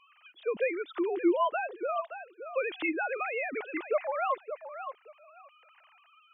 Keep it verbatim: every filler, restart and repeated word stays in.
She'll take you to school, do all that stuff. But if she's not in Miami, then somewhere else, somewhere else, somewhere else.